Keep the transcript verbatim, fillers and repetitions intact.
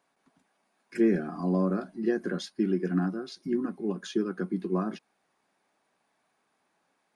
Crea alhora lletres filigranades i una col·lecció de capitulars.